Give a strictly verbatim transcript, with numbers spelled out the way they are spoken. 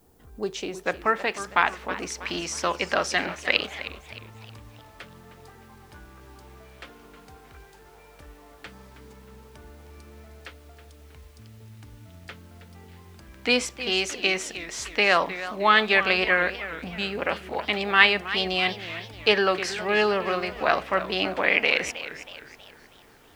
which is the perfect spot for this piece so it doesn't fade. This piece is still, one year later, beautiful, and in my opinion, it looks really, really well for being where it is.